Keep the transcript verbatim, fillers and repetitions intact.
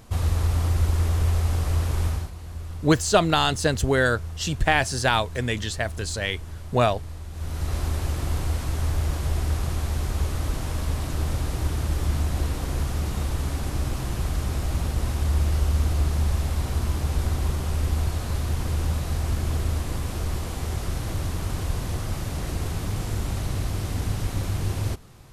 with some nonsense where she passes out and they just have to say, well,